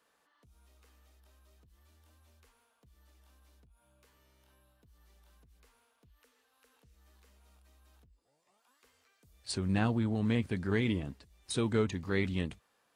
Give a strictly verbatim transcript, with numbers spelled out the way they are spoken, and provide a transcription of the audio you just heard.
So now we will make the gradient, so go to gradient,